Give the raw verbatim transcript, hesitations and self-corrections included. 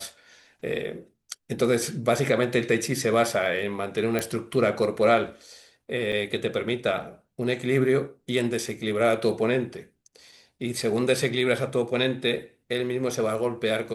Eh, entonces, básicamente el Tai Chi se basa en mantener una estructura corporal eh, que te permita un equilibrio y en desequilibrar a tu oponente. Y según desequilibras a tu oponente, él mismo se va a golpear